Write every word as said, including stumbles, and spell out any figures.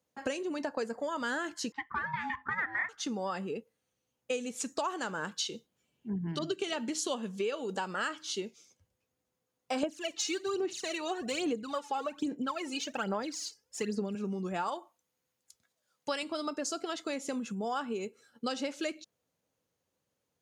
aprende muita coisa com a Marty, que quando a Marty morre, ele se torna a Marty. Uhum. Tudo que ele absorveu da Marty é refletido no exterior dele, de uma forma que não existe pra nós, seres humanos no mundo real. Porém, quando uma pessoa que nós conhecemos morre, nós refletimos